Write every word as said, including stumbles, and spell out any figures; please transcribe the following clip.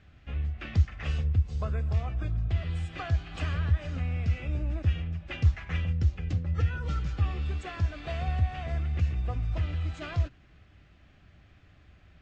but they fought with expert timing. There were funky China men from funky China.